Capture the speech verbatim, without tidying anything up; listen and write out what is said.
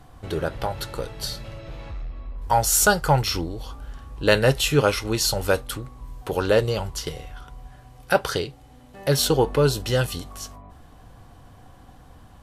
de la Pentecôte. En cinquante jours, la nature a joué son va-tout pour l'année entière. Après, elle se repose bien vite